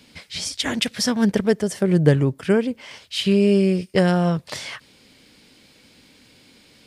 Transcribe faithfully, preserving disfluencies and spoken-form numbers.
Și zice, a început să mă întrebe tot felul de lucruri și uh,